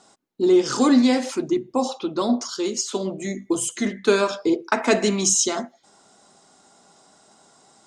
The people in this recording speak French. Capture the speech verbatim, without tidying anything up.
Les reliefs des portes d'entrée sont dus au sculpteur et académicien